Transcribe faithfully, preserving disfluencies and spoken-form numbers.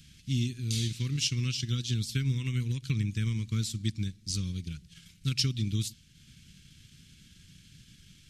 i informišemo naše građane o svemu onome, o lokalnim temama koje su bitne za ovaj grad. Znači od industrije.